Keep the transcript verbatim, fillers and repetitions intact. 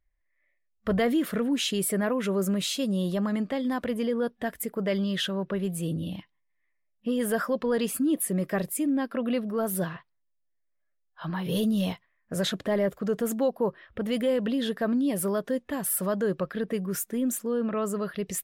Подавив рвущееся наружу возмущение, я моментально определила тактику дальнейшего поведения и захлопала ресницами, картинно округлив глаза. «Омовение!» — зашептали откуда-то сбоку, подвигая ближе ко мне золотой таз с водой, покрытый густым слоем розовых лепестков.